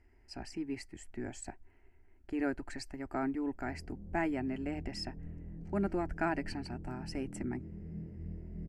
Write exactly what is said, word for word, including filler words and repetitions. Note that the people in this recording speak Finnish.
saa sivistystyössä, kirjoituksesta, joka on julkaistu Päijänne-lehdessä vuonna tuhatkahdeksansataaseitsemän.